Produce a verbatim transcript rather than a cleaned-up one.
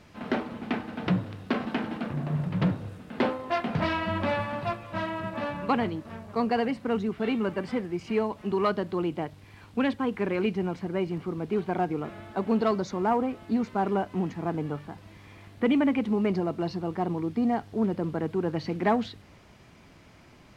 Bona nit. Com cada vespre els hi oferim la tercera edició d'Olot Actualitat, un espai que realitzen els serveis informatius de Ràdio Olot. A control de Sol Laure i us parla Montserrat Mendoza. Tenim en aquests moments a la plaça del Carme Olotina una temperatura de set graus